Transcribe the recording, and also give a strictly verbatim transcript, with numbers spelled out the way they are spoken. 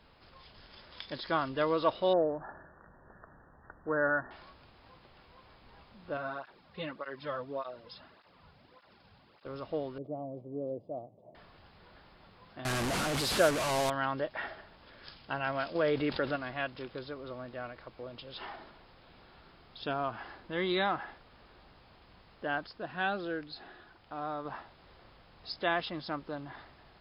It's gone. There was a hole where the peanut butter jar was. There was a hole. The ground was really soft. And I just dug all around it. And I went way deeper than I had to because it was only down a couple inches. So, there you go. That's the hazards of stashing something